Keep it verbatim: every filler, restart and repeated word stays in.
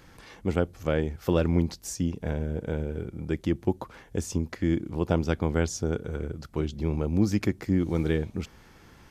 mas vai, vai falar muito de si uh, uh, daqui a pouco, assim que voltarmos à conversa uh, depois de uma música que o André nos...